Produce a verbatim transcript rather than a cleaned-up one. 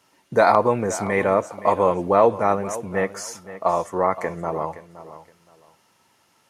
The album is made up of a well-balanced mix of rock and mellow.